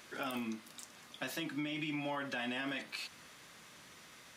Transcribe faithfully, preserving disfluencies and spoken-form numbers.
Um, I think maybe more dynamic